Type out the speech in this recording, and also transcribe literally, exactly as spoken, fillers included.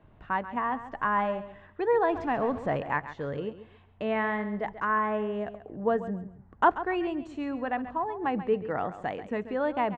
podcast. I really liked my old site, actually, and I was upgrading to what I'm calling my big girl site. So I feel like I